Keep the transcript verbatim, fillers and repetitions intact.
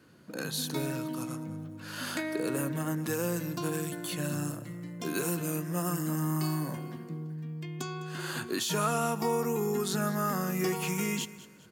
مثل قبل دل من دل بکن دل من، شب و روز من یکی